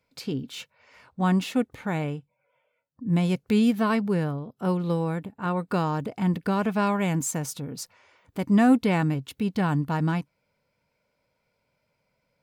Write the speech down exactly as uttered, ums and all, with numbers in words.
teach, one should pray, "May it be thy will, O Lord, our God and God of our ancestors, that no damage be done by my